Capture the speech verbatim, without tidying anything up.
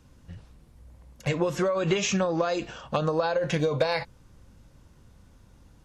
It will throw additional light on the ladder to go back